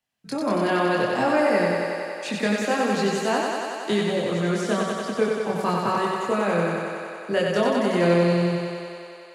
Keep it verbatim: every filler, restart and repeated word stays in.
Plutôt on est en mode: «Ah ouais, heu, je suis comme ça ou j'ai ça» et bon, je vais aussi un petit peu enfin parler de poids, heu, là-dedans mais hem